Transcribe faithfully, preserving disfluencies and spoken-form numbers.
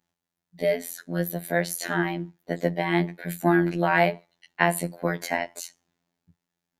This was the first time that the band performed live as a quartet.